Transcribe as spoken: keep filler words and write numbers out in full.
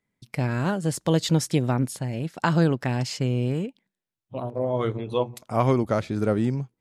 ze společnosti OneSafe. Ahoj Lukáši. Ahoj Honzo. Ahoj Lukáši, zdravím.